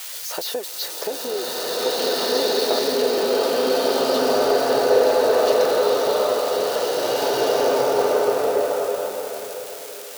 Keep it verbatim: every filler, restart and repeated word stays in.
사실 재택이